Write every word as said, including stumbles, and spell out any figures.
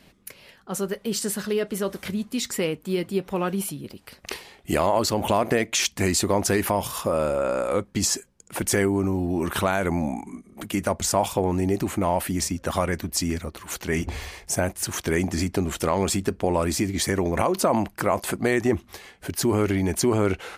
Also ist das ein bisschen etwas, was ihr kritisch seht, die, die Polarisierung? Ja, also am Klartext heisst ja ganz einfach äh, etwas erzählen und erklären. Es gibt aber Sachen, die ich nicht auf eine A vier Seite kann reduzieren kann. Oder auf drei Sätze auf der einen Seite und auf der anderen Seite. Polarisierung ist sehr unterhaltsam, gerade für die Medien, für die Zuhörerinnen und Zuhörer.